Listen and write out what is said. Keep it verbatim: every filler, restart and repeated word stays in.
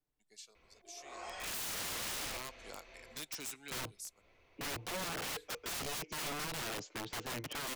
Büyük yaşadım mesela. Düşün ya. Ne yapıyor abi? Ne çözümlüyor resmen. Yok bu sürekli yanlar var aslında. Zaten bütün